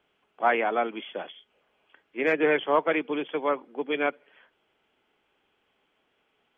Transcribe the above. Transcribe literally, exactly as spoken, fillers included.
भाई हालाल विश्वास, जिन्हें जो है सहकारी पुलिस सुपर गोपीनाथ